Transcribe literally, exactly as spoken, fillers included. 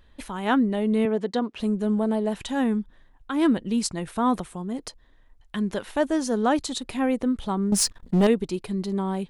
If I am no nearer the dumpling than when I left home, I am at least no farther from it, and that feathers are lighter to carry than plums, nobody can deny.